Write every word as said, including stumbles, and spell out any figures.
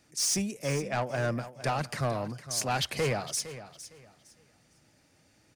C A L M dot com slash chaos.